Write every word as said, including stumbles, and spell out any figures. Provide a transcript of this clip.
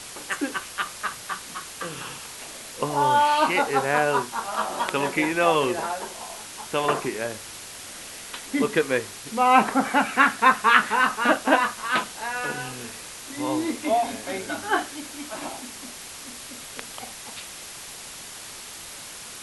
Oh, shit in hell. Someone look at your nose. Someone look at you. Look at me. Oh.